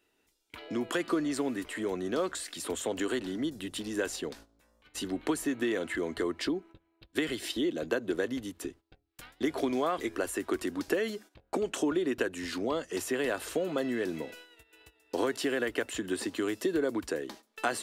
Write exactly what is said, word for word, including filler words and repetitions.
Nous préconisons des tuyaux en inox qui sont sans durée limite d'utilisation. Si vous possédez un tuyau en caoutchouc, vérifiez la date de validité. L'écrou noir est placé côté bouteille, contrôlez l'état du joint et serrez à fond manuellement. Retirez la capsule de sécurité de la bouteille.